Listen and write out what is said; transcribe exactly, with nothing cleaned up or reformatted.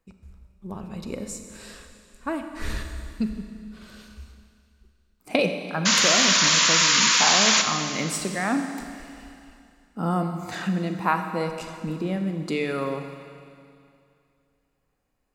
a lot of ideas. Hi. Hey, I'm Joy with My President Child on Instagram. Um, I'm an empathic medium and do